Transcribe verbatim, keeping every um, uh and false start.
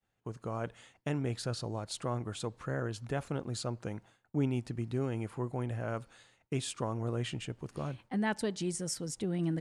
with God and makes us a lot stronger. So prayer is definitely something we need to be doing if we're going to have a strong relationship with God. And that's what Jesus was doing in the